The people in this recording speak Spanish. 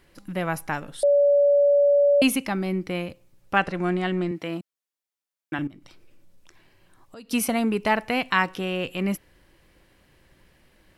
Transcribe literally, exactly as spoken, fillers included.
devastados. Físicamente, patrimonialmente, emocionalmente. Hoy quisiera invitarte a que en este